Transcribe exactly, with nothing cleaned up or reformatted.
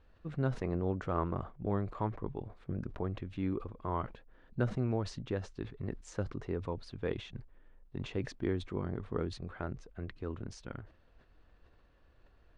Of nothing in all drama more incomparable from the point of view of art, nothing more suggestive in its subtlety of observation, than Shakespeare's drawing of Rosencrantz and Guildenstern.